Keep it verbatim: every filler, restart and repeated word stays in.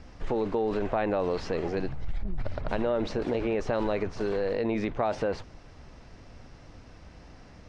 full of gold and find all those things. It, I know I'm making it sound like it's a, an easy process.